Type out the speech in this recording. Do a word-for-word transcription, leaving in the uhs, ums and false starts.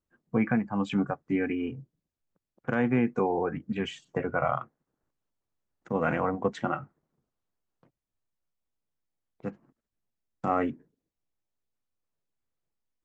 をいかに楽しむかっていうより、プライベートを重視してるから、そうだね、俺もこっちかな。じゃはい。